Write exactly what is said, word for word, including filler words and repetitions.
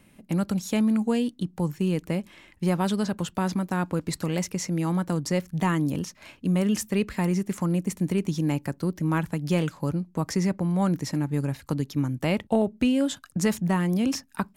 Ενώ τον Hemingway υποδίεται, διαβάζοντας αποσπάσματα από επιστολές και σημειώματα ο Jeff Daniels, η Meryl Streep χαρίζει τη φωνή της στην τρίτη γυναίκα του, τη Martha Gellhorn, που αξίζει από μόνη της ένα βιογραφικό ντοκιμαντέρ, ο οποίος Jeff Daniels